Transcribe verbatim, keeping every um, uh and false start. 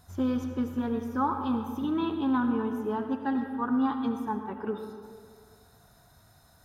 Se especializó en cine en la Universidad de California en Santa Cruz.